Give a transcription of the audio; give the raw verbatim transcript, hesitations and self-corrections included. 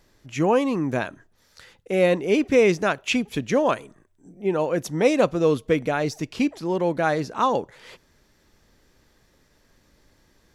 joining them. And A P A is not cheap to join. You know, it's made up of those big guys to keep the little guys out.